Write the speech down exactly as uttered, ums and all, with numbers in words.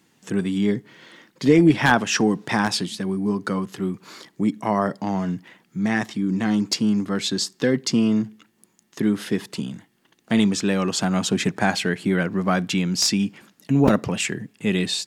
through the year. Today we have a short passage that we will go through. We are on Matthew nineteen, verses thirteen through fifteen. My name is Leo Lozano, Associate Pastor here at Revive G M C, and what a pleasure it is